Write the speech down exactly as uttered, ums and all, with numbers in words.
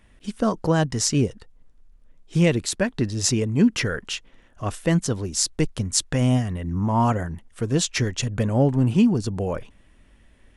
He felt glad to see it. He had expected to see a new church, offensively spick and span and modern, for this church had been old when he was a boy.